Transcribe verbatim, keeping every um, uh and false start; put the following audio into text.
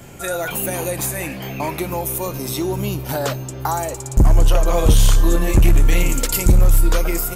Feel like a fat lady sing. I don't give no fuck, it's you or me. Alright, I'ma drop the hush. Little nigga get the beam. King enough sleep, I can see.